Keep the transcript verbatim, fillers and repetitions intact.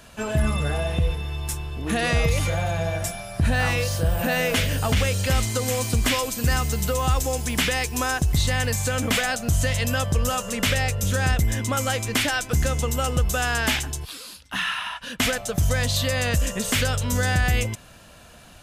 Hey, hey, hey, I wake up, throw on some clothes and out the door, I won't be back. My shining sun horizon setting up a lovely backdrop. My life the topic of a lullaby. Breath of fresh air, it's something right.